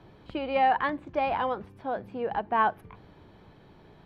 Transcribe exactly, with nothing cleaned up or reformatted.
Studio, and today I want to talk to you about